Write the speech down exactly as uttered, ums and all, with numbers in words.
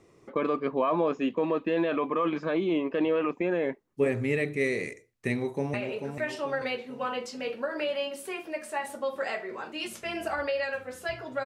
Recuerdo que jugamos y cómo tiene a los Brawlers ahí, ¿en qué nivel los tiene? Pues mire que tengo como... A professional mermaid who wanted to make mermaiding safe and accessible for everyone. These fins are made out of recycled rubber.